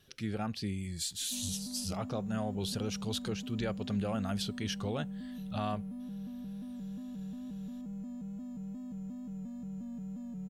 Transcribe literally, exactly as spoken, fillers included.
v rámci základného alebo stredoškolského štúdia a potom ďalej na vysokej škole. A